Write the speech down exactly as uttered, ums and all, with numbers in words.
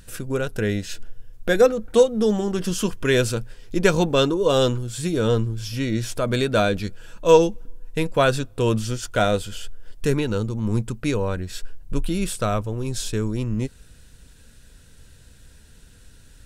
Figura três. Pegando todo mundo de surpresa e derrubando anos e anos de estabilidade, ou, em quase todos os casos, terminando muito piores do que estavam em seu início.